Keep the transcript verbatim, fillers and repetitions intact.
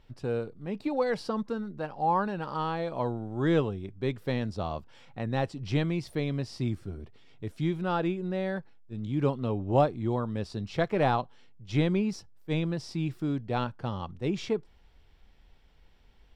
to make you wear something that Arn and I are really big fans of, and that's Jimmy's Famous Seafood. If you've not eaten there, then you don't know what you're missing. Check it out, jimmys famous seafood dot com. They ship